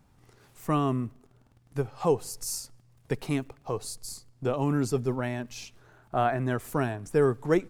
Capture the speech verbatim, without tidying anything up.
from the hosts, the camp hosts, the owners of the ranch uh, and their friends. They were great